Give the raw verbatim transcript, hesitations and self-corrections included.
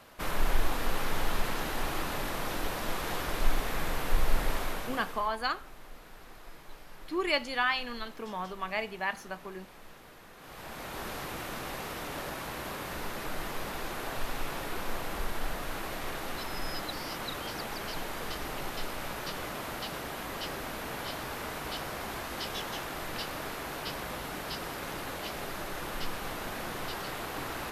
una cosa, tu reagirai in un altro modo, magari diverso da quello in